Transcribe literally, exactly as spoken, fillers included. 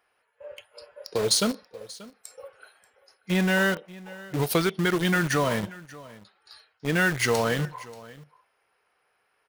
person, inner, eu vou fazer primeiro o inner join, inner join,